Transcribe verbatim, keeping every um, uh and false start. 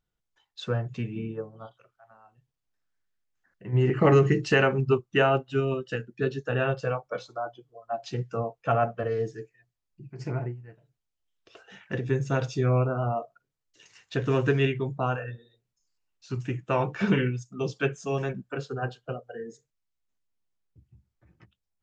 su M T V o un altro canale. E mi ricordo che c'era un doppiaggio, cioè il doppiaggio italiano c'era un personaggio con un accento calabrese che mi faceva ridere. A ripensarci ora, certe volte mi ricompare su TikTok lo spezzone del personaggio calabrese.